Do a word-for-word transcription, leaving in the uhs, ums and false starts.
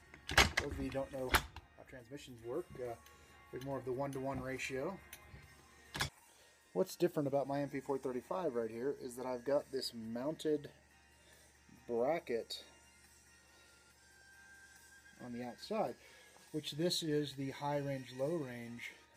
those of you who don't know how transmissions work, uh, they're more of the one-to-one ratio. What's different about my M P four thirty-five right here is that I've got this mounted bracket on the outside, which this is the high range, low range